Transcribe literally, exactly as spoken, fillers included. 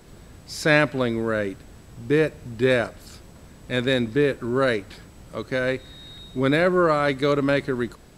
sampling rate, bit depth, and then bit rate, okay? Whenever I go to make a recording,